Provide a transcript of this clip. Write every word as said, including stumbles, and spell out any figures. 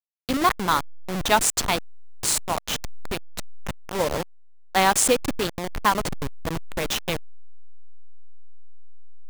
In that month, and just taking a Scotch trip to Royal, they are said to be more palatable than fresh herring.